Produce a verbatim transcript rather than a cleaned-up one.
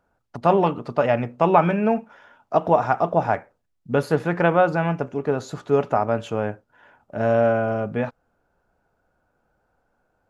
تطلع تط... يعني تطلع منه اقوى ح- اقوى حاجه. بس الفكره بقى زي ما انت بتقول كده، السوفت وير تعبان شويه. آه